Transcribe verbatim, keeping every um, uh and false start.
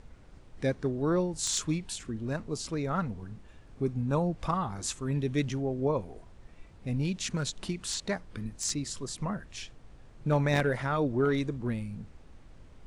that the world sweeps relentlessly onward with no pause for individual woe, and each must keep step in its ceaseless march, no matter how weary the brain,